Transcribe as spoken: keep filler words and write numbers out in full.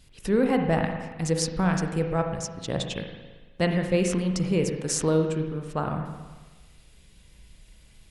He threw her head back, as if surprised at the abruptness of the gesture. Then her face leaned to his with a slow droop of a flower.